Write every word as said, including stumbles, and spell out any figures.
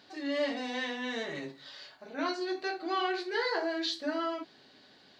Разве так важно, что